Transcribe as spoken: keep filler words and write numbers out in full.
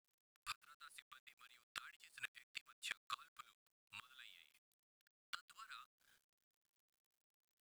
భద్రతా సిబ్బంది మరియు దాడి చేసిన వ్యక్తి మధ్య కాల్పులు మొదలయ్యాయి. తద్వారా